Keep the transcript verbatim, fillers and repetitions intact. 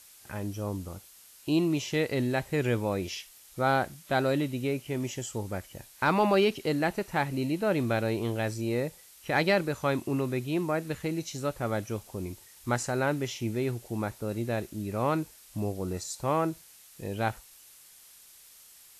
انجام داد. این میشه علت رواییش و دلایل دیگه که میشه صحبت کرد. اما ما یک علت تحلیلی داریم برای این قضیه که اگر بخوایم اونو بگیم باید به خیلی چیزا توجه کنیم. مثلا به شیوه حکومتداری در ایران، مغولستان، رفت